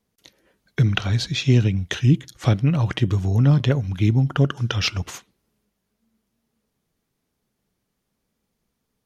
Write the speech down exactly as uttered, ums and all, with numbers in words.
Im Dreißigjährigen Krieg fanden auch die Bewohner der Umgebung dort Unterschlupf.